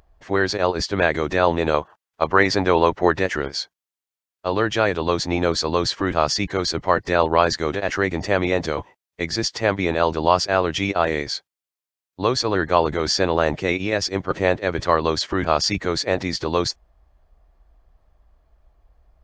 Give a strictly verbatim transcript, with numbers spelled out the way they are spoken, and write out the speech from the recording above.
Fuerza el estómago del niño, abrasandolo por detrás. Alergia de los niños a los frutos secos aparte del riesgo de atragantamiento, existe también el de las alergias. Los alergólogos señalan que es importante evitar los frutos secos antes de los